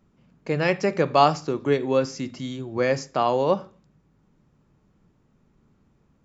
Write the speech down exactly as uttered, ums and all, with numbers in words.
can I take a bus to Great World City West Tower